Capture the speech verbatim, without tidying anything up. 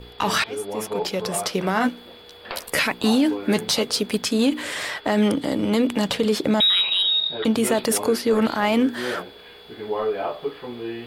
Auch heiß diskutiertes Thema. K I mit ChatGPT ähm, nimmt natürlich immer in dieser Diskussion ein.